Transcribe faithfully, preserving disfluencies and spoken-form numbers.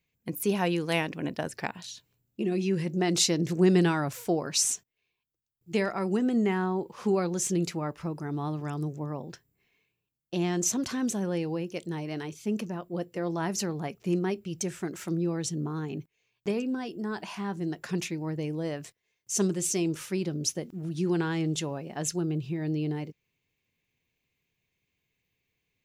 and see how you land when it does crash. You know, you had mentioned women are a force. There are women now who are listening to our program all around the world. And sometimes I lay awake at night and I think about what their lives are like. They might be different from yours and mine. They might not have in the country where they live some of the same freedoms that you and I enjoy as women here in the United States.